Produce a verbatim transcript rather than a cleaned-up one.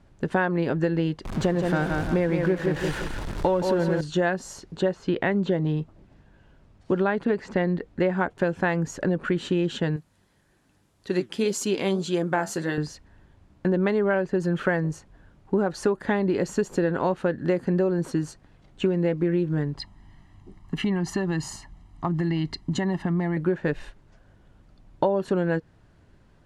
The family of the late Jennifer, Jennifer Mary, Mary Griffith, Griffith, also known as Jess, Jessie and Jenny, would like to extend their heartfelt thanks and appreciation to the K C N G ambassadors and the many relatives and friends who have so kindly assisted and offered their condolences during their bereavement. The funeral service of the late Jennifer Mary Griffith, also known as